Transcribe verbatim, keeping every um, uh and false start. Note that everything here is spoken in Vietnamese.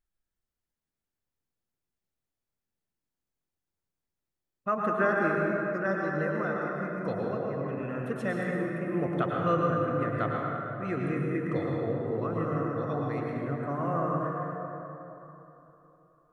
Không, thực ra thì thực ra thì nếu mà cái phim cổ á, thì mình ờ, thích xem phim, phim một tập hơn là phim dài tập. Ví dụ như phim cổ của của, của Âu Mỹ thì nó có